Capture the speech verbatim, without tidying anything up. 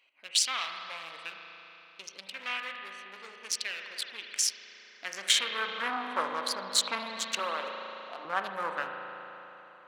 Her song, moreover, is interlarded with little hysterical squeaks, as if she were brimful of some strange joy and running over.